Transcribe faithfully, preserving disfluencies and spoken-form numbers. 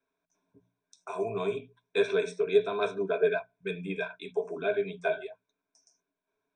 Aún hoy, es la historieta más duradera, vendida y popular en Italia.